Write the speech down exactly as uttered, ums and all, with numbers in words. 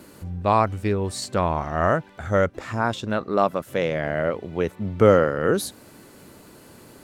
vaudeville star, her passionate love affair with Burrs,